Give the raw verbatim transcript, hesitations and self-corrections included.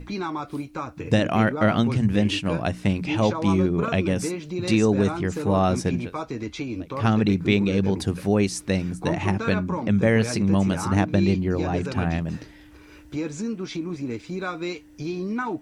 that are, are unconventional, I think, help you, I guess, deal with your flaws, and like comedy being able to voice things that happen, embarrassing moments that happened in your lifetime. And